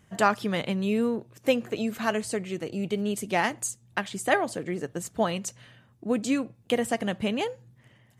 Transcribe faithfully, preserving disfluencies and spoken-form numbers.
document and you think that you've had a surgery that you didn't need to get, actually several surgeries at this point, would you get a second opinion?